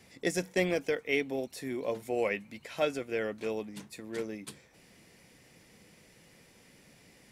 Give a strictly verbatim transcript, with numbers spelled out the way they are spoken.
is a thing that they're able to avoid because of their ability to really